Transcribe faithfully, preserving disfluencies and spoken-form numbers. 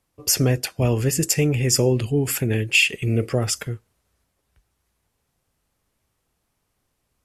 Phelps met while visiting his old orphanage in Nebraska.